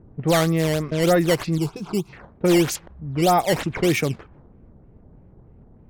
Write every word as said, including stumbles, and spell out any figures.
ewentualnie realizacji inwestycji, to jest dla osób sześćdziesiąt